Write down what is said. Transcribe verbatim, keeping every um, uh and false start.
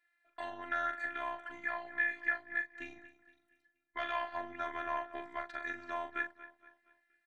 آمنا الی قیام یوم الدین ولا حول ولا قوة الا بالله.